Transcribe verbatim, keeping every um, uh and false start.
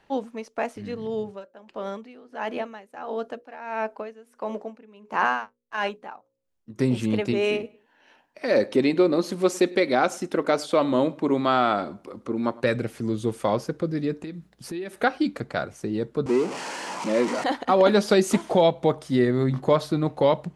luva, uma espécie de Hum. luva tampando e usaria mais a outra para coisas como cumprimentar e tal. Entendi, entendi. Escrever. É, querendo ou não, se você pegasse e trocasse sua mão por uma, por uma pedra filosofal, você poderia ter, você ia ficar rica, cara. Você ia poder, né? Ah, olha só esse copo aqui. Eu encosto no copo,